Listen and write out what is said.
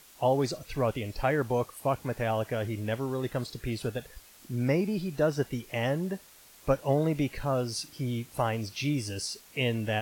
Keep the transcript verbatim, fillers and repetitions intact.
always throughout the entire book, fuck Metallica. He never really comes to peace with it. Maybe he does at the end, but only because he finds Jesus in that